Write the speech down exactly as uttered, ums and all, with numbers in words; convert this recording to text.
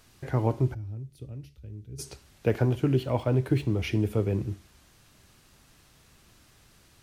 Karotten per Hand zu anstrengend ist, der kann natürlich auch eine Küchenmaschine verwenden.